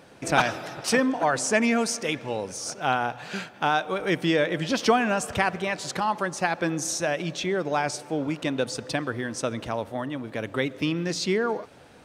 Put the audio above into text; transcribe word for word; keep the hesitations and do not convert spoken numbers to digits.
Tim Arsenio Staples. Uh, uh, if, you, if you're just joining us, the Catholic Answers Conference happens uh, each year, the last full weekend of September here in Southern California. We've got a great theme this year.